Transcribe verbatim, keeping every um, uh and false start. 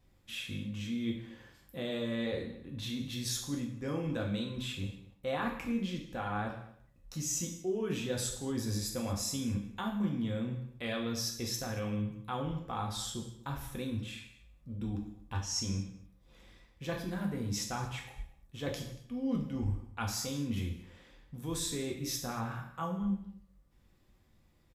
de, é, de, de escuridão da mente é acreditar que se hoje as coisas estão assim, amanhã elas estarão a um passo à frente do assim. Já que nada é estático, já que tudo ascende, você está a um